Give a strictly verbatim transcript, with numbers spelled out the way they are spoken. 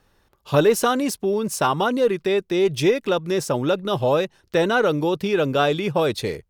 હલેસાંની spoon સામાન્ય રીતે તે જે ક્લબને સંલગ્ન હોય તેના રંગોથી રંગાયેલી હોય છે.